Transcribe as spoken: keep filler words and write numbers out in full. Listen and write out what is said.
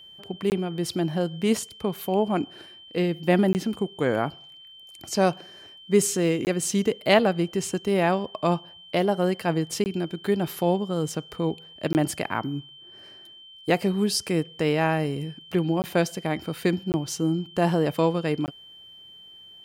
problemer, hvis man havde vidst på forhånd, øh, hvad man ligesom kunne gøre. Så hvis øh, jeg vil sige, det allervigtigste, det er jo at allerede i graviditeten at begynde at forberede sig på, at man skal amme. Jeg kan huske, da jeg øh, blev mor første gang for femten år siden, der havde jeg forberedt mig